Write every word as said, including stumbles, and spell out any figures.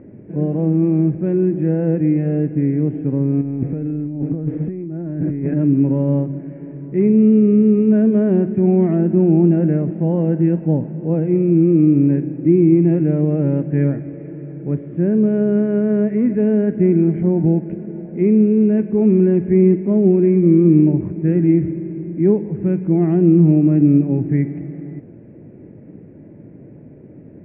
فالجاريات يسرا فالمقسمات أمرا إنما توعدون لصادق وإن الدين لواقع والسماء ذات الحبك إنكم لفي قول مختلف يؤفك عنه من أفك